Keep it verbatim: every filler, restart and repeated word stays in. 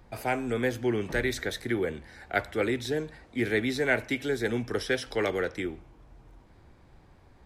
Fan només voluntaris que escriuen, actualitzen i revisen articles en un procés col·laboratiu.